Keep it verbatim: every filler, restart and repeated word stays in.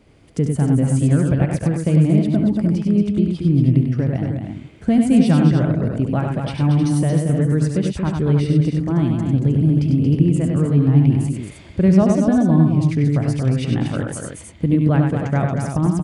Did some this year, but experts say management will continue to be community-driven. Clancy Gendreau with the Blackfoot Challenge says the river's fish population declined in the late nineteen eighties and early nineties, but there's also been a long history of restoration efforts. The new Blackfoot Drought Response